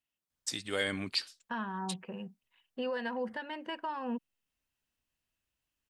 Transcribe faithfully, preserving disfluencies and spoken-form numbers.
si llueve mucho. Ah, ok. Y bueno, justamente con